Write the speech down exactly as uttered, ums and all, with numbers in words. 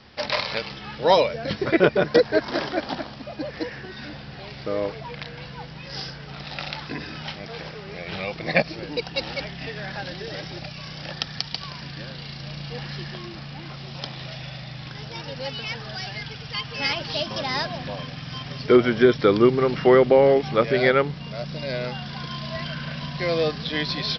Throw it. So. Okay, you want to open that? I can figure out how to do it. Can I shake it up? Those are just aluminum foil balls, nothing yeah, in them? Nothing in them. Give it a little juicy